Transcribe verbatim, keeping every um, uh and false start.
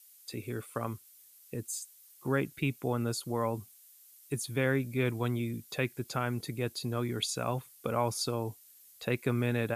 to hear from. It's great people in this world. It's very good when you take the time to get to know yourself, but also take a minute